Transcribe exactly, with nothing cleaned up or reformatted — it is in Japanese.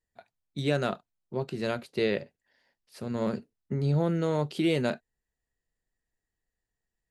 嫌なわけじゃなくて、その、日本の綺麗な